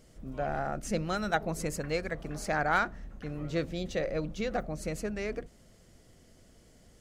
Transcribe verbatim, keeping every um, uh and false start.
da Semana da Consciência Negra aqui no Ceará, que no dia vinte é, é o Dia da Consciência Negra.